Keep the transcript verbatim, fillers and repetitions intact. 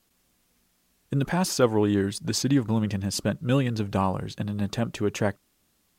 In the past several years, the city of Bloomington has spent millions of dollars in an attempt to attract